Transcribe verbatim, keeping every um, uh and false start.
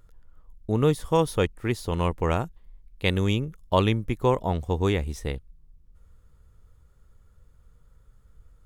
ঊনৈশ শ ছয়ত্ৰিশ চনৰ পৰা কেনুয়িং অলিম্পিকৰ অংশ হৈ আহিছে।